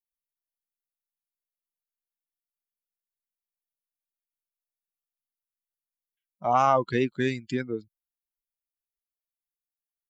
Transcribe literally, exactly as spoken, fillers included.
Ah, okey, okey, entiendo.